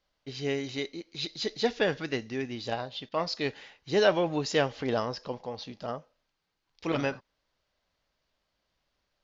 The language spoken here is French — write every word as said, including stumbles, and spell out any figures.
J'ai j'ai- j'ai- j'ai fait un peu des deux déjà. Je pense que j'ai d'abord bossé en freelance comme consultant pour la même,